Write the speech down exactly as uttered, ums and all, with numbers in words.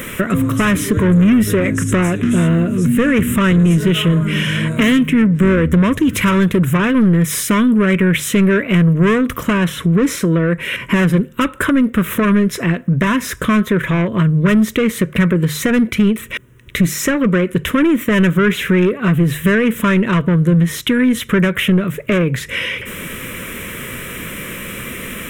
of classical music, but a very fine musician. Andrew Bird, the multi-talented violinist, songwriter, singer, and world-class whistler, has an upcoming performance at Bass Concert Hall on Wednesday, September the seventeenth, to celebrate the twentieth anniversary of his very fine album, The Mysterious Production of Eggs.